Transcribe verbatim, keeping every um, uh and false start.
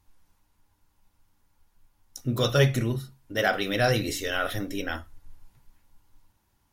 Godoy Cruz de la Primera División Argentina.